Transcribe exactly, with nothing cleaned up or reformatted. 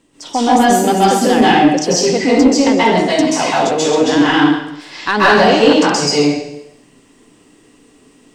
Thomas must have known that he couldn't do anything to help George and Anne, and that he had to do